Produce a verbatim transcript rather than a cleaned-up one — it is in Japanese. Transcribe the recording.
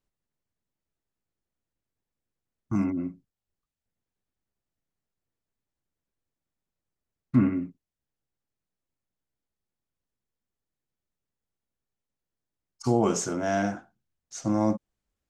うん、うん、そうですよね。その